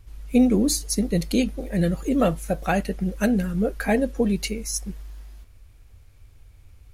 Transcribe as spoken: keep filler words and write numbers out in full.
Hindus sind entgegen einer noch immer verbreiteten Annahme keine Polytheisten.